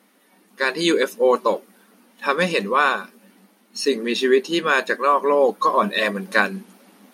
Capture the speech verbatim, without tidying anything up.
การที่ ยู เอฟ โอ ตกทำให้เห็นว่าสิ่งมีชีวิตที่มาจากนอกโลกก็อ่อนแอเหมือนกัน